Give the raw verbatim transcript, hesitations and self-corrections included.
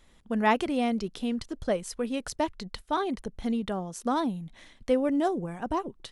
When Raggedy Andy came to the place where he expected to find the penny dolls lying, they were nowhere about.